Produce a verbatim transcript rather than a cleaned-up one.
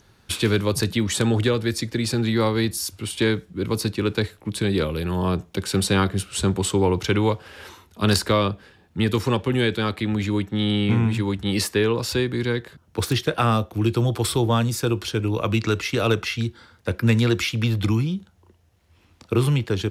Prostě ve dvaceti už jsem mohl dělat věci, které jsem dříve víc prostě ve dvaceti letech kluci nedělali, no a tak jsem se nějakým způsobem posouval dopředu a, a dneska mě to furt naplňuje, je to nějaký můj životní, hmm. životní styl asi, bych řekl. Poslyšte, a kvůli tomu posouvání se dopředu a být lepší a lepší, tak není lepší být druhý? Rozumíte, že